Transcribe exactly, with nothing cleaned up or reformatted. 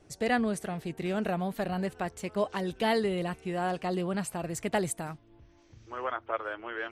Espera nuestro anfitrión, Ramón Fernández Pacheco, alcalde de la ciudad. Alcalde, buenas tardes. ¿Qué tal está? Muy buenas tardes, muy bien.